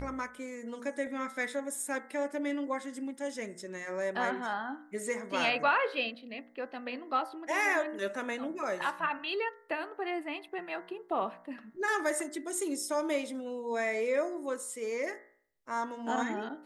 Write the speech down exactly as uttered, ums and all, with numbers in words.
reclamar que nunca teve uma festa, você sabe que ela também não gosta de muita gente, né? Ela é mais Aham. Sim, é reservada. igual a gente, né? Porque eu também não gosto de muita gente na É, eu também não reunião. A gosto. família estando presente, pra mim é o que importa. Não, vai ser tipo assim, só mesmo é eu, você, a mamãe. Aham.